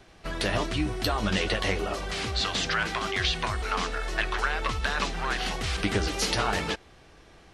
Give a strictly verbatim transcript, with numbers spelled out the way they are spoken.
to help you dominate at Halo. So strap on your Spartan armor and grab a battle rifle, because it's time to